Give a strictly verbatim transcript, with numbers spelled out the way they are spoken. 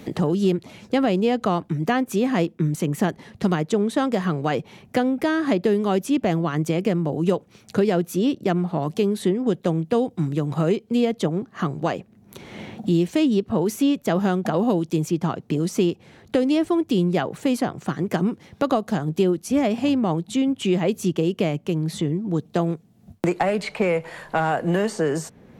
討厭，因為呢一個唔單止係唔誠實同埋中傷嘅行為，更加係對艾滋病患者嘅侮辱。佢又指任何競選活動都唔容許呢一種行為。而菲爾普斯就向九號電視台表示，對呢一封電郵非常反感，不過強調只係希望專注喺自己嘅競選活動。The aged care, uh, nurses